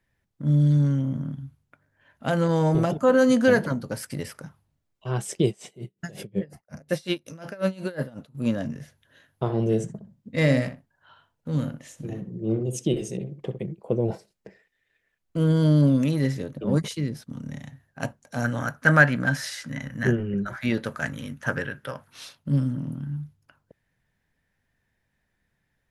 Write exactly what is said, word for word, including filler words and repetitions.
うーん。あの、マカロニグはい。ラタンとか好きですか？ああ、好きですね。あ、好きだいぶ。ですか？私、マカロニグラタン得意なんです。あ、本当ですか。ええ、そうなんですね。もうみんな好きですね。特に子供。うーん、いいですよね。美味しいですもんね。あ、あの、温まりますしね。な、うん。冬とかに食べると。うん。